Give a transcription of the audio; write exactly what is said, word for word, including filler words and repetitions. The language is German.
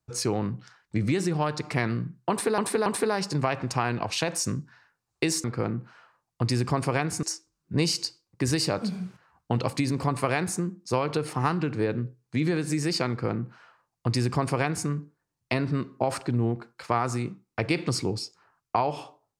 wie wir sie heute kennen und vielleicht, und vielleicht, und vielleicht in weiten Teilen auch schätzen, ist können. Und diese Konferenzen nicht gesichert. Mhm. Und auf diesen Konferenzen sollte verhandelt werden, wie wir sie sichern können. Und diese Konferenzen enden oft genug quasi ergebnislos. Auch